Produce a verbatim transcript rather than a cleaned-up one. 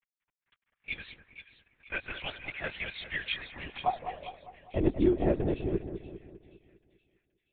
He was, he was, this wasn't because he was spiritually weak. And if you have an issue